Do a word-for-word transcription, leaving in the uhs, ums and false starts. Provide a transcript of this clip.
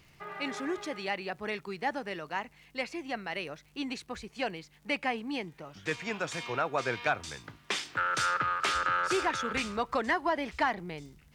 En su lucha diaria por el cuidado del hogar, le asedian mareos, indisposiciones, decaimientos. Defiéndase con Agua del Carmen. Siga su ritmo con Agua del Carmen.